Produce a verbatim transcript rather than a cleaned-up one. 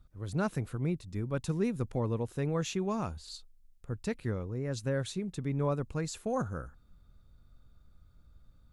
There was nothing for me to do but to leave the poor little thing where she was, particularly as there seemed to be no other place for her.